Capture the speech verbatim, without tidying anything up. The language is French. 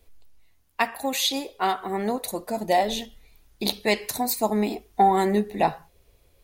Accroché à un autre cordage, il peut être transformé en un nœud plat.